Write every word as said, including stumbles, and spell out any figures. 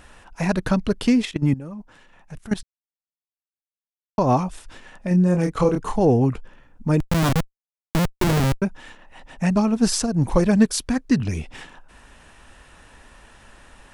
I had a complication, you know. At first, off, and then I caught a cold. My and all of a sudden, quite unexpectedly,